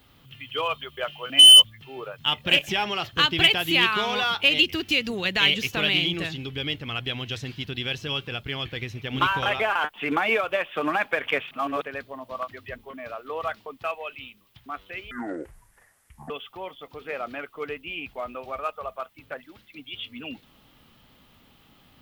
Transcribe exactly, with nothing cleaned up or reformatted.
tutti i giorni o bianco-nero, figurati. Apprezziamo eh, la sportività apprezziamo. di Nicola e, e di tutti e due, dai, e, giustamente. E quella di Linus indubbiamente, ma l'abbiamo già sentito diverse volte, è la prima volta che sentiamo ma Nicola. Ma ragazzi, ma io adesso non è perché non ho telefono con Radio Bianconera, lo raccontavo a Linus, ma se io lo scorso, cos'era, mercoledì, quando ho guardato la partita, gli ultimi dieci minuti,